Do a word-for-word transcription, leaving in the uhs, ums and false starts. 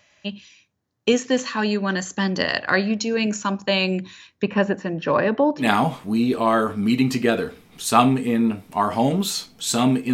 Is this how you want to spend it? Are you doing something because it's enjoyable to you? Now we are meeting together, some in our homes, some in